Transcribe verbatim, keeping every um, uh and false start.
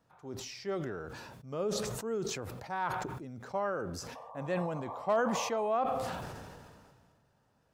with sugar. Most fruits are packed in carbs. And then when the carbs show up,